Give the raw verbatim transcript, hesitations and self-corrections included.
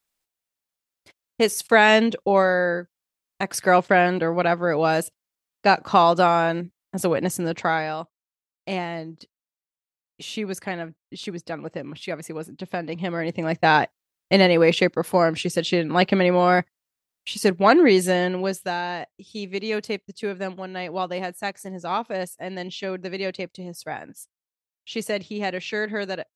his friend or ex-girlfriend or whatever it was got called on as a witness in the trial, and she was kind of, she was done with him. She obviously wasn't defending him or anything like that in any way, shape, or form. She said she didn't like him anymore. She said one reason was that he videotaped the two of them one night while they had sex in his office and then showed the videotape to his friends. She said he had assured her that